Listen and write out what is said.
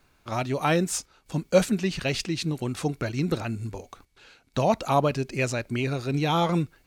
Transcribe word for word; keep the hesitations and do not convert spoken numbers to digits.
Radio eins vom öffentlich-rechtlichen Rundfunk Berlin-Brandenburg. Dort arbeitet er seit mehreren Jahren